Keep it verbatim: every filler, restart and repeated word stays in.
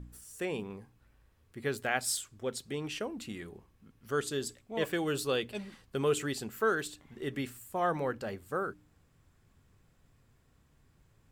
thing because that's what's being shown to you. Versus well, if it was like and, the most recent first, it'd be far more diverse.